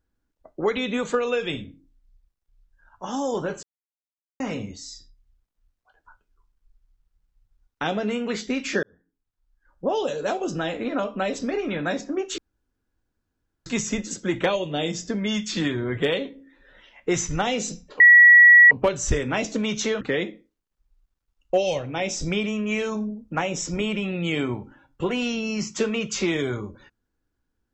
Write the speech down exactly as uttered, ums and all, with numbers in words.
What do you do for a living? Oh, that's nice. What about you? I'm an English teacher. Well, that was nice, you know, nice meeting you. Nice to meet you. Esqueci de explicar o nice to meet you, ok? Esse nice pode ser nice to meet you, ok? Or nice meeting you, nice meeting you. Pleased to meet you.